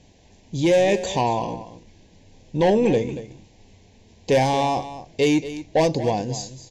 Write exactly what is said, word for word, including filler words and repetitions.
Ye come, lonely, there are eight odd ones.